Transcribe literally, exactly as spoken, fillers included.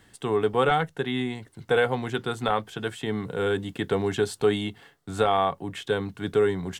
tu Libora, který, kterého můžete znát především díky tomu, že stojí za účtem, Twitterovým účtem